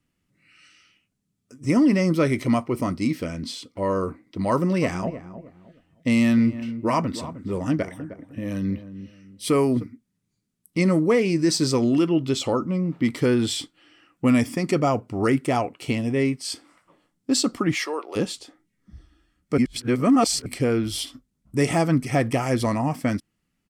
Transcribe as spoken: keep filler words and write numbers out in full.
The only names I could come up with on defense are DeMarvin Leal and Robinson, the linebacker. And so in a way, this is a little disheartening because when I think about breakout candidates, this is a pretty short list. But because they haven't had guys on offense